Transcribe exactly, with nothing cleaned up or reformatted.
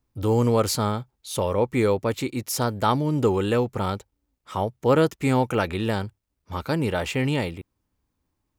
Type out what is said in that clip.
दोन वर्सां सोरो पियेवपाची इत्सा दामून दवरल्या उपरांत हांव परत पियेवंक लागिल्ल्यान म्हाका निराशेणी आयली.